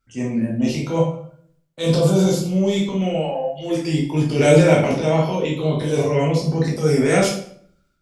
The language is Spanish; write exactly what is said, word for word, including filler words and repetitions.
aquí en, en México. Entonces es muy como multicultural de la parte de abajo y como que les robamos un poquito de ideas.